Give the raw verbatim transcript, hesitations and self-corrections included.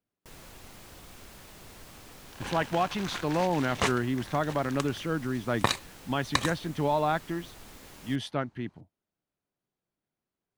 It's like watching Stallone after he was talking about another surgery. He's like, my suggestion to all actors, use stunt people.